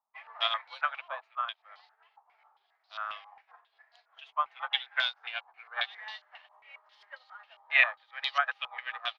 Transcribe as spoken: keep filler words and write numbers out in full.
Um, we're not going to play tonight, but um, just fun to look at his fans and the reactions. Yeah, because when you write a song, you really have